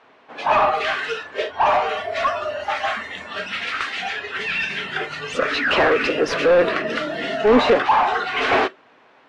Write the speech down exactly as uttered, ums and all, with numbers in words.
Such a character, this bird, won't you?